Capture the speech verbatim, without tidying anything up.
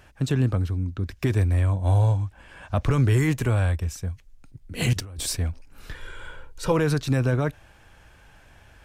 현철님 방송도 듣게 되네요. 어, 앞으로 매일 들어야겠어요. 매일 들어와 주세요. 서울에서 지내다가